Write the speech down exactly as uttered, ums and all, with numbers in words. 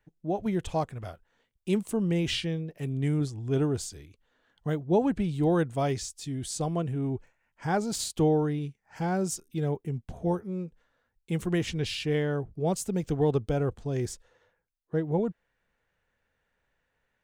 what we are talking about, information and news literacy, right? What would be your advice to someone who has a story, has, you know, important information to share, wants to make the world a better place, right? What would